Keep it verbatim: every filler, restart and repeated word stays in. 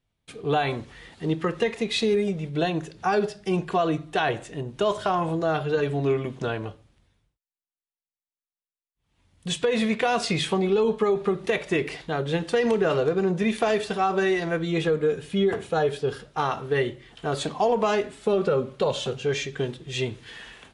lijn. En die Protectix serie die blinkt uit in kwaliteit. En dat gaan we vandaag eens even onder de loep nemen. De specificaties van die Lowepro Protectix. Nou, er zijn twee modellen. We hebben een driehonderdvijftig A W en we hebben hier zo de vierhonderdvijftig A W. Nou, het zijn allebei fototassen, zoals je kunt zien.